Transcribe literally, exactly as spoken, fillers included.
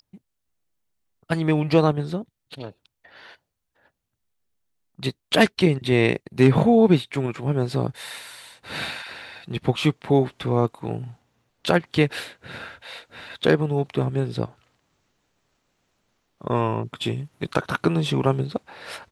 아니면 운전하면서 네. 이제 짧게 이제 내 호흡에 집중을 좀 하면서 이제 복식 호흡도 하고 짧게 짧은 호흡도 하면서 어 그치 딱딱 끊는 식으로 하면서